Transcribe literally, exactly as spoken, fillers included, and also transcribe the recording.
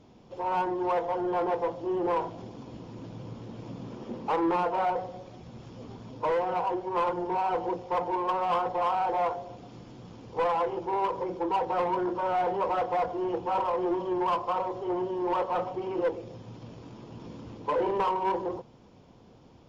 وسلم تسليما. أما بعد، فيا أيها الناس اتقوا الله تعالى واعرفوا حكمته البالغة في شرعه وخلقه وتقديره، فإنه